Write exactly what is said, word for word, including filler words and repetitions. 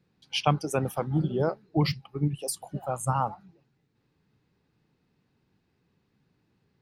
Stammte seine Familie ursprünglich aus Chorasan.